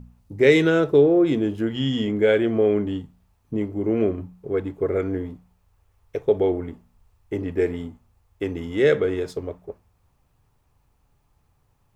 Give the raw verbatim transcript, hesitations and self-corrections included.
Gaynako o ina jogii ngari mawndi ni gurumum waɗi ko rannuwi e ko bawli e ndi dari e ndi yeeɓa yeeso makko.